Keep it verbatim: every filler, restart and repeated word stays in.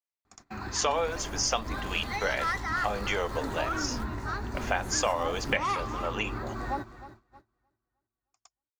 Sorrows with something to eat bread are endurable less. A fat sorrow is better than a lean one.